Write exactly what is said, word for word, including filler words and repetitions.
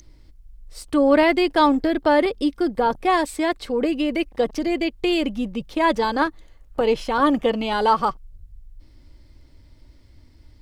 स्टोरै दे काउंटर पर इक गाह्कै आसेआ छोड़े गेदे कचरे दे ढेर गी दिक्खेआ जाना परेशान करने आह्‌ला हा।